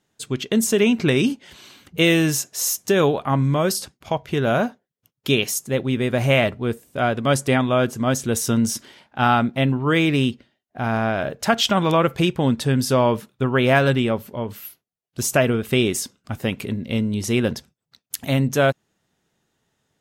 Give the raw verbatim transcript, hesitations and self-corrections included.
which incidentally is still our most popular guest that we've ever had, with uh, the most downloads, the most listens, um, and really uh, touched on a lot of people in terms of the reality of, of the state of affairs, I think, in, in New Zealand. And uh,